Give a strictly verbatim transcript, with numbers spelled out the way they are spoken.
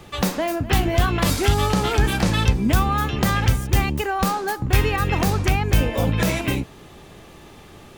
Blame it, blame it on my juice. No, I'm not a snack at all. Look, baby, I'm the whole damn meal. Oh, baby.